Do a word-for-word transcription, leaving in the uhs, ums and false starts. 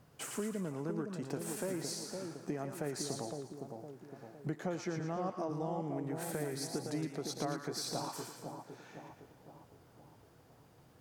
freedom and liberty to face the unfaceable. Because you're not alone when you face the deepest, darkest stuff.